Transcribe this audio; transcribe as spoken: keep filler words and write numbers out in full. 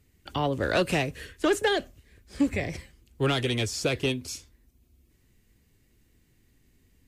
Oliver. Okay. So it's not... Okay. We're not getting a second...